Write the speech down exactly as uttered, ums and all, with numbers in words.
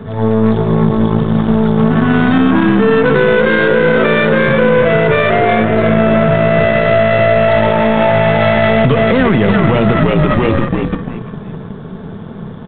The area where the, where the, where the, where the